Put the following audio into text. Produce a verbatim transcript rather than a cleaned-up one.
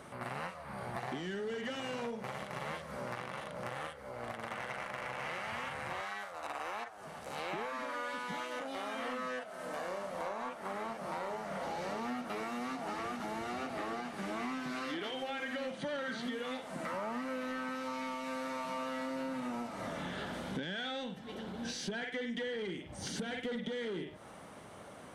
Here we go. You don't want to go first, you don't. Now, second gate, second gate.